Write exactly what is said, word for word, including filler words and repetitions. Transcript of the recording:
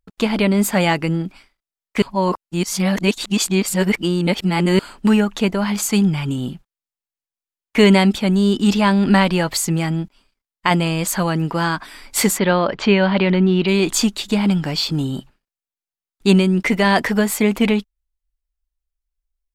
게 하려는 서약은 그 호 이스라엘의 기실석이너만의 무효케도 할 수 있나니 그 남편이 일향 말이 없으면 아내의 서원과 스스로 제어하려는 일을 지키게 하는 것이니 이는 그가 그것을 들을